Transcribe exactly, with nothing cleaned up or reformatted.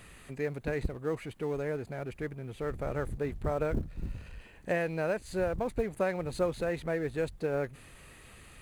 The invitation of a grocery store there that's now distributing the certified Hereford beef product. And uh, that's uh, most people think of an association maybe it's just uh,